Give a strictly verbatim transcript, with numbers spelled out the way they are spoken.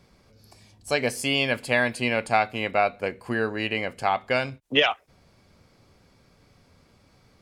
It's like a scene of Tarantino talking about the queer reading of Top Gun. Yeah.